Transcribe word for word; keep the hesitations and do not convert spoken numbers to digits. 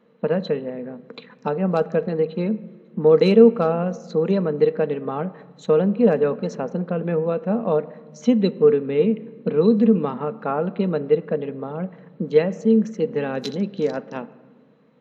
पता चल जाएगा। आगे हम बात करते हैं, देखिए मोढेरा का सूर्य मंदिर का निर्माण सोलंकी राजाओं के शासनकाल में हुआ था और सिद्धपुर में रुद्र महाकाल के मंदिर का निर्माण जय सिंह सिद्धराज ने किया था।